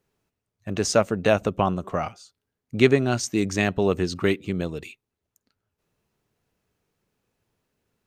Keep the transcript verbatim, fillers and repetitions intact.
and to suffer death upon the cross, giving us the example of his great humility.